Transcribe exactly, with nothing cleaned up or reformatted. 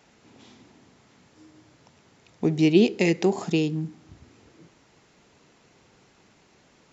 убери эту хрень